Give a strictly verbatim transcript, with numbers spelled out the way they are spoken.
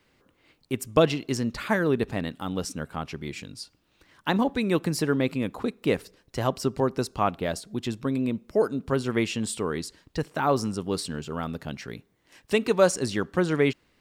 Its budget is entirely dependent on listener contributions. I'm hoping you'll consider making a quick gift to help support this podcast, which is bringing important preservation stories to thousands of listeners around the country. Think of us as your preservation